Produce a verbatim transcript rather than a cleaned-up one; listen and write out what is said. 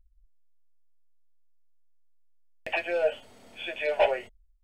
这个事件会议。